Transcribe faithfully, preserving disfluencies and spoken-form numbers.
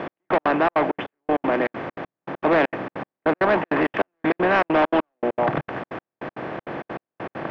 chi comandava questi uomini, va bene, praticamente si stanno eliminando a uno a uno.